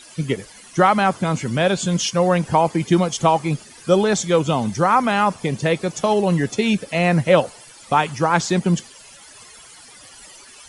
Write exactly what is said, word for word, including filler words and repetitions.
You get it. Dry mouth comes from medicine, snoring, coffee, too much talking. The list goes on. Dry mouth can take a toll on your teeth and health. Fight dry symptoms